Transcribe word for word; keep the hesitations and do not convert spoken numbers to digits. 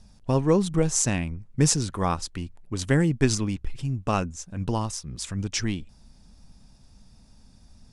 While Rosebreast sang, Missus Grosbeak was very busily picking buds and blossoms from the tree.